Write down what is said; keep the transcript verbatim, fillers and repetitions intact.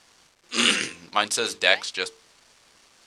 Mine says Dex, just